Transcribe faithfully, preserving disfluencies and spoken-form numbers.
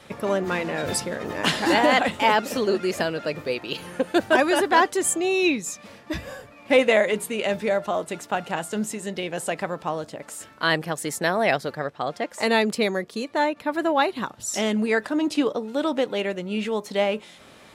tickling my nose hearing that. That absolutely sounded like a baby. I was about to sneeze. Hey there, it's the N P R Politics Podcast. I'm Susan Davis. I cover politics. I'm Kelsey Snell. I also cover politics. And I'm Tamara Keith. I cover the White House. And we are coming to you a little bit later than usual today